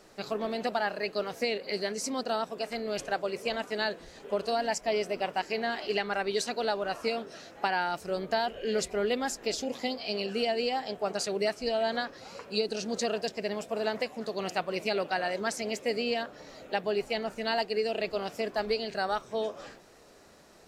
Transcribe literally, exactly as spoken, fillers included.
Mejor momento para reconocer el grandísimo trabajo que hace nuestra Policía Nacional por todas las calles de Cartagena y la maravillosa colaboración para afrontar los problemas que surgen en el día a día en cuanto a seguridad ciudadana y otros muchos retos que tenemos por delante junto con nuestra policía local. Además, en este día la Policía Nacional ha querido reconocer también el trabajo